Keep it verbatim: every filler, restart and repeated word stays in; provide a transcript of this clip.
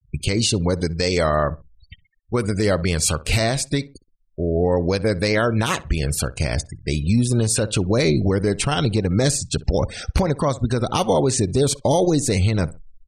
whether they are whether they are being sarcastic or whether they are not being sarcastic. They use it in such a way where they're trying to get a message, a point, point across, because I've always said there's always a hint of